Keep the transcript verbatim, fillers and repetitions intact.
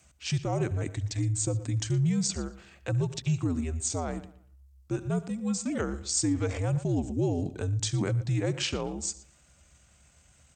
She thought it might contain something to amuse her and looked eagerly inside. But nothing was there save a handful of wool and two empty eggshells.